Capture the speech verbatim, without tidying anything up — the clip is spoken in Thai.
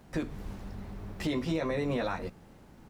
คือทีมพี่ยังไม่ได้มีอะไร